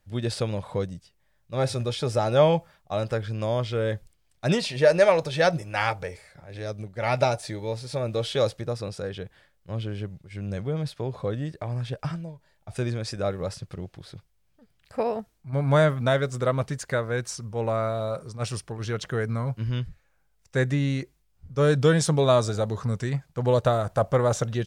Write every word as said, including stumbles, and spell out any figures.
bude so mnou chodiť. No ja som došiel za ňou, ale tak, že no, že... A nič, že nemalo to žiadny nábeh a žiadnu gradáciu. Vlastne som len došiel a spýtal som sa jej, že no, že, že, že nebudeme spolu chodiť a ona, že áno. A vtedy sme si dali vlastne prvú pusu. Cool. Mo- moja najviac dramatická vec bola s našou spolužiačkou jednou. Mm-hmm. Vtedy, do, do nej som bol naozaj zabuchnutý. To bola tá, tá prvá srdiečka.